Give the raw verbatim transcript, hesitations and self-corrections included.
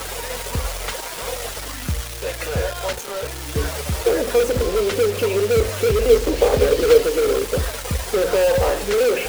开始鼓励，就这个列这个列出法的这个这个这个这个把六十